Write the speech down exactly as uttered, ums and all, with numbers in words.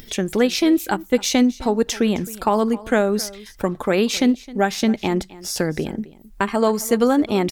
translations of fiction, poetry, and scholarly prose from Croatian, Russian, and Serbian. Hello, Sibylan, and